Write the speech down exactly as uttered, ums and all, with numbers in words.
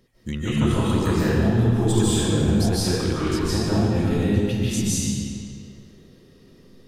Une autre entreprise allemande propose sur le concept que le précédent du P P C C.